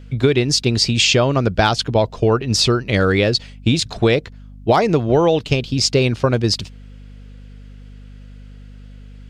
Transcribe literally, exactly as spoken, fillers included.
good instincts he's shown on the basketball court in certain areas. He's quick. Why in the world can't he stay in front of his defense?